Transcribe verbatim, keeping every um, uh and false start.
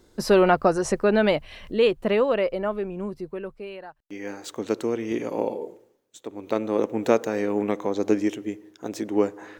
Solo una cosa, secondo me le tre ore e nove minuti, quello che era... Ascoltatori, ho... sto montando la puntata e ho una cosa da dirvi, anzi due.